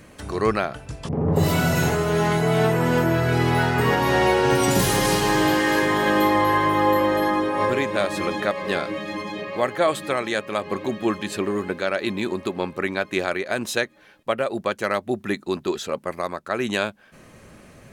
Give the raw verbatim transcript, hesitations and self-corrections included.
Corona. Berita selengkapnya. Warga Australia telah berkumpul di seluruh negara ini untuk memperingati Hari Anzac pada upacara publik untuk pertama kalinya